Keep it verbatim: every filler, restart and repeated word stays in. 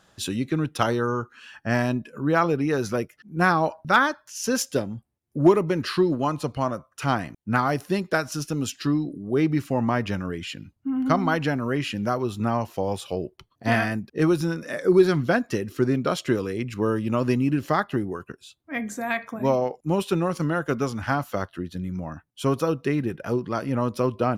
So you can retire. And reality is like now that system would have been true once upon a time. Now, I think that system is true way before my generation. Mm-hmm. Come my generation, that was now a false hope. Yeah. And it was an, it was invented for the industrial age where, you know, they needed factory workers. Exactly. Well, most of North America doesn't have factories anymore. So it's outdated, out, you know, it's outdone.